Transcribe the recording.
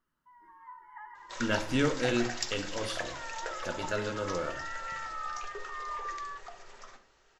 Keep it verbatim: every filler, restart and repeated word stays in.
Nació él en Oslo, capital de Noruega.